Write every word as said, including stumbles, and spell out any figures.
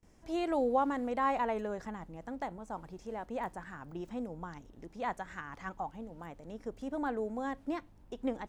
พี่รู้ว่ามันไม่ได้อะไรเลยขนาดนี้ตั้งแต่เมื่อสองอาทิตย์ที่แล้วพี่อาจจะหาบรีฟให้หนูใหม่หรือพี่อาจจะหาทางออกให้หนูใหม่แต่นี่คือพี่เพิ่งมารู้เมื่อเนี้ยอีกหนึ่งอา